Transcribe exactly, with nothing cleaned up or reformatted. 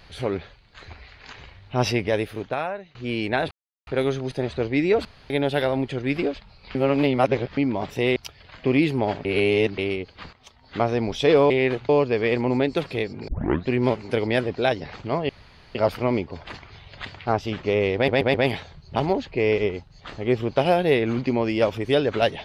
sol. Así que a disfrutar y nada, espero que os gusten estos vídeos, que no he sacado muchos vídeos. No ni más de lo mismo, hacer turismo, eh, de, más de museo, de ver monumentos, que turismo entre comillas de playa, ¿no? Y gastronómico. Así que venga, venga, venga, vamos, que hay que disfrutar el último día oficial de playa.